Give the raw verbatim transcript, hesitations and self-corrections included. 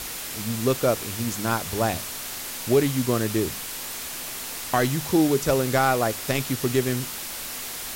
and you look up and he's not black, what are you going to do? Are you cool with telling God, like, thank you for giving